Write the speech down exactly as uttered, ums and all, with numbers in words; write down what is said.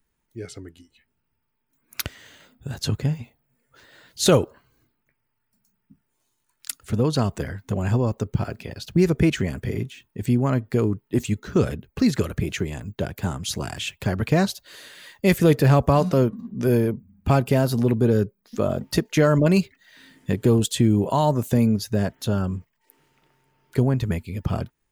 Yes, I'm a geek. That's okay. So, for those out there that want to help out the podcast, we have a Patreon page. If you want to go, if you could, please go to patreon.com slash kybercast. If you'd like to help out the, the podcast, a little bit of uh, tip jar money, it goes to all the things that um, go into making a podcast.